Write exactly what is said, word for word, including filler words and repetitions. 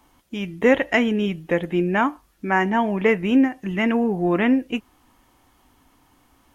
Yedder ayen yedder dinna, meɛna ula din llan wuguren i